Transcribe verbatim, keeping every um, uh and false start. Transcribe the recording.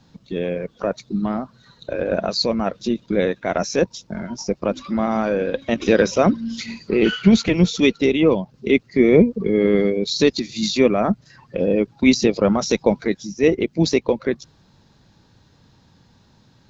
qui est pratiquement euh, à son article quarante-sept. Hein, c'est pratiquement euh, intéressant. Et tout ce que nous souhaiterions est que euh, cette vision-là euh, puisse vraiment se concrétiser. Et pour se concrétiser,